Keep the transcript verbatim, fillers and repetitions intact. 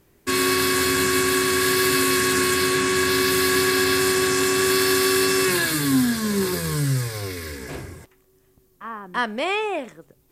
Ah merde!